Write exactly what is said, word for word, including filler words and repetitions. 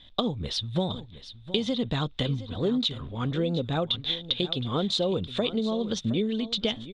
Oh, Miss Vaughn, is it about them villains you're wandering about and taking on so and frightening all of us nearly to death?